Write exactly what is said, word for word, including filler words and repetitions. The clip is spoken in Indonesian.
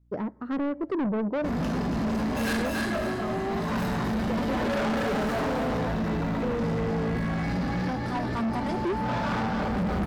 area aku tuh di Bogor. Kalau kantornya di